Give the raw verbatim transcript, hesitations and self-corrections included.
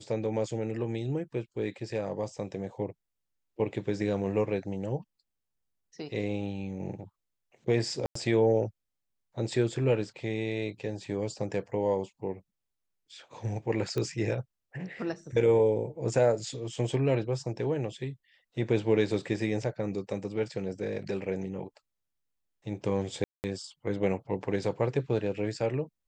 costando más o menos lo mismo y pues puede que sea bastante mejor, porque pues digamos los Redmi Note, Sí. eh, pues ha sido, han sido celulares que, que han sido bastante aprobados por, como por la sociedad, Por la sociedad. pero o sea, so- son celulares bastante buenos, sí, y pues por eso es que siguen sacando tantas versiones de- del Redmi Note. Entonces, pues bueno, por, por esa parte podrías revisarlo.